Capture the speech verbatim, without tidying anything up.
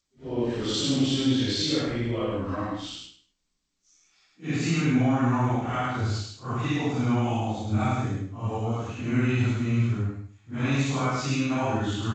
Well, for as soon as you see our people out on drunks. It's even more normal practice for people to know almost nothing about what the community has been through. Many SWAT scene elders